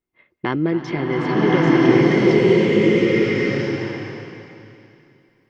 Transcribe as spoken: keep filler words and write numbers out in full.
만만치 않은 선율의 세계에